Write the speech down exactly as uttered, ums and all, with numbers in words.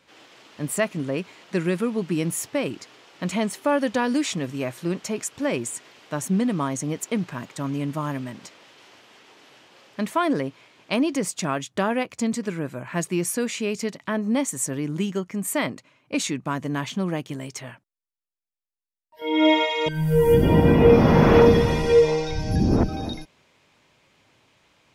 And secondly, the river will be in spate, and hence further dilution of the effluent takes place, thus minimising its impact on the environment. And finally, any discharge direct into the river has the associated and necessary legal consent issued by the national regulator.